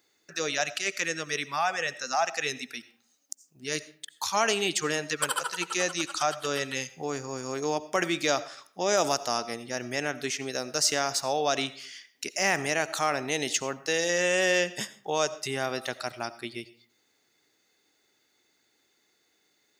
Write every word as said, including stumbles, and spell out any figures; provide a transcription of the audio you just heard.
दो यार क्या करें दो, मेरी माँ मेरा इंतजार करें दी पई, ये खाड़ ही नहीं छोड़े थे मैंने पतरी कह दी खाद दो इन्हें। ओए होए होए वो अप्पड़ भी गया, ओए वत आ गए यार मेरे नाल दुश्मनी तक दसिया सौ वारी कि ए मेरा खाड़ ने नहीं छोड़ते, ओ दिया वे टक्कर लग गई।